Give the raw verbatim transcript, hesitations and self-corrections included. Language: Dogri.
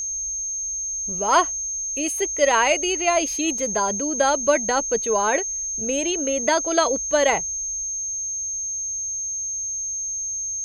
वाह्! इस कराए दी रिहायशी जैदादु दा बड्डा पचोआड़ मेरी मेदा कोला उप्पर ऐ।